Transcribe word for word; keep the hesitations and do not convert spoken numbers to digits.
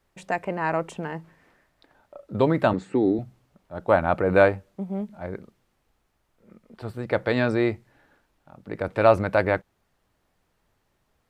také náročné? Domy tam sú, ako aj na predaj. Uh-huh. Aj, čo sa týka peňazí, napríklad teraz sme tak,